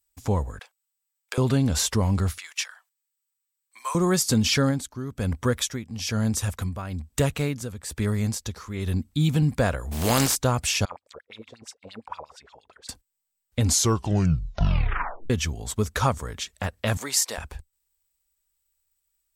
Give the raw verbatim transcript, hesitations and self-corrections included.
Forward, building a stronger future. Motorist Insurance Group and Brick Street Insurance have combined decades of experience to create an even better one-stop shop for agents and policyholders. Encircling individuals with coverage at every step.